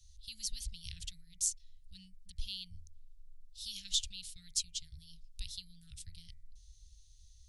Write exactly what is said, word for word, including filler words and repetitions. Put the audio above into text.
He was with me afterwards, when the pain... He hushed me far too gently, but he will not forget.